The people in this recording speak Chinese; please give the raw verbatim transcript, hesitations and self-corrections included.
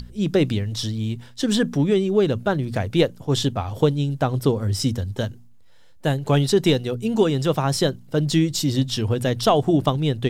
易被别人质疑是不是不愿意为了伴侣改变，或是把婚姻当作儿戏等等。但关于这点，有英国研究发现，分居其实只会在照护方面对